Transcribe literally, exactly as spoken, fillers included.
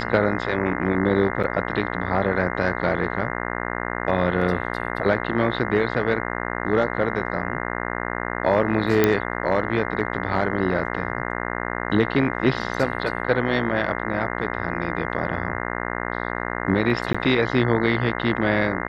कारण से म- मेरे ऊपर अतिरिक्त भार रहता है कार्य का। और जी, जी, जी। हालांकि मैं उसे देर सवेर पूरा कर देता हूँ और मुझे और भी अतिरिक्त भार मिल जाते हैं, लेकिन इस सब जी, जी। चक्कर में मैं अपने आप पे ध्यान नहीं दे पा रहा हूँ। मेरी स्थिति ऐसी हो गई है कि मैं